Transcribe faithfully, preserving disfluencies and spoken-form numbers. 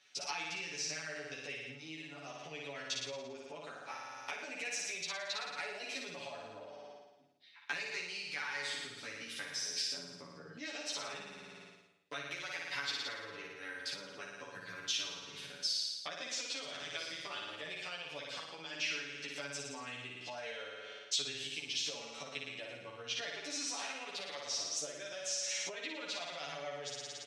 The idea, this narrative that they need a point guard to go with Booker. I, I've been against it the entire time. I like him in the Harden role. I think they need guys who can play defense instead of Booker. Yeah, that's fine. Like, get like a Patrick Beverly in there to let Booker kind of chill on defense. I think so too. I think that'd be fine. Like any kind of like complimentary defensive-minded player, so that he can just go and cook and be Devin Booker is great. But this is, I don't want to talk about the Suns. Like, that's, what I do want to talk about, however, is